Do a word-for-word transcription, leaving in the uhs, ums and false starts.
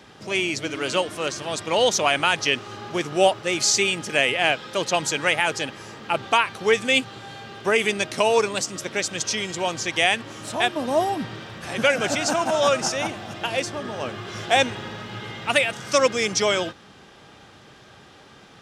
Pleased with the result, first and foremost, but also, I imagine, with what they've seen today. Uh, Phil Thompson, Ray Houghton are back with me, braving the cold and listening to the Christmas tunes once again. It's Home um, Alone. It very much is Home Alone, see? That is Home Alone. Um, I think a thoroughly enjoyable